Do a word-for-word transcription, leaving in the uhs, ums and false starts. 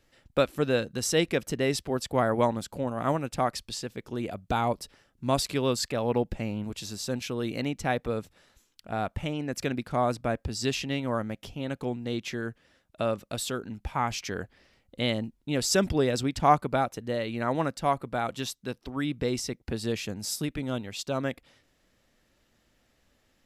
But for the, the sake of today's Sports Squire Wellness Corner, I want to talk specifically about musculoskeletal pain, which is essentially any type of uh, pain that's going to be caused by positioning or a mechanical nature of a certain posture. And, you know, simply as we talk about today, you know, I want to talk about just the three basic positions: sleeping on your stomach,